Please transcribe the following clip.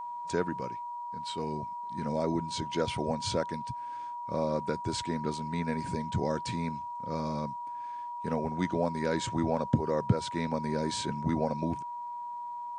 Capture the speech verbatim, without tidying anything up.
to everybody. And so, you know, I wouldn't suggest for one second uh, that this game doesn't mean anything to our team. Uh, you know, when we go on the ice, we want to put our best game on the ice, and we want to move